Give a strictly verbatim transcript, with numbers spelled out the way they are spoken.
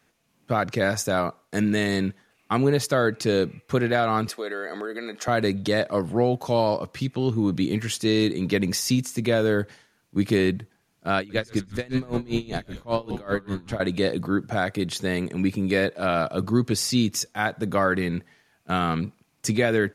podcast out, and then I'm going to start to put it out on Twitter, and we're going to try to get a roll call of people who would be interested in getting seats together. We could, uh, you guys could Venmo me. I could call the Garden and try to get a group package thing, and we can get uh, a group of seats at the Garden um, together